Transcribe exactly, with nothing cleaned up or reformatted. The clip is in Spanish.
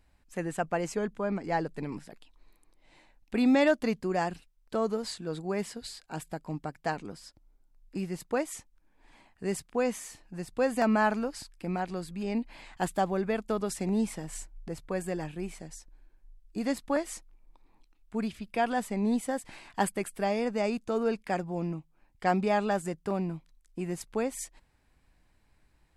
Se desapareció el poema, ya lo tenemos aquí. Primero triturar todos los huesos hasta compactarlos. ¿Y después? Después, después de amarlos, quemarlos bien, hasta volver todos cenizas, después de las risas. ¿Y después? Purificar las cenizas hasta extraer de ahí todo el carbono, cambiarlas de tono. Y después,